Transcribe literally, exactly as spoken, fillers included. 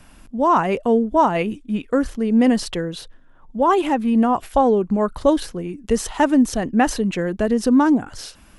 Why, O why, ye earthly ministers, why have ye not followed more closely this heaven-sent messenger that is among us?